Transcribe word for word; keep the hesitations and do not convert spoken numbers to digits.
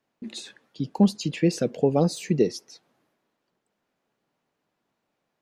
qui constituait sa province sud-est.